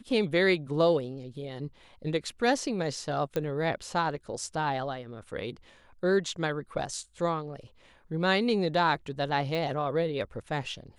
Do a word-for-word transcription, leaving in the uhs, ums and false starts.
became very glowing again, and expressing myself in a rhapsodical style, I am afraid, urged my request strongly, reminding the doctor that I had already a profession.